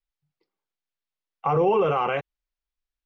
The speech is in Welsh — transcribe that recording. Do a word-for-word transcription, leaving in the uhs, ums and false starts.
Ar ôl yr arest,